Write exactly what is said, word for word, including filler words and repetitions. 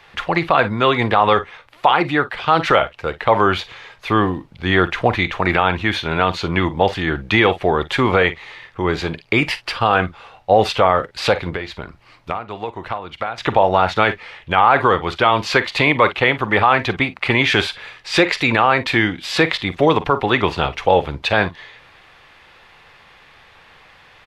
twenty-five million dollars five-year contract that covers through the year twenty twenty-nine. Houston announced a new multi-year deal for Altuve, who is an eight-time All-Star second baseman. On to local college basketball last night. Niagara was down sixteen, but came from behind to beat Canisius sixty-nine to sixty-four. The Purple Eagles now twelve and ten.